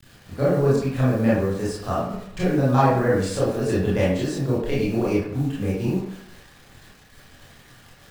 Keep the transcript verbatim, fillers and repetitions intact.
Gerda was become a member of this club, turn the library sofas into benches, and go petty boy at bootmaking.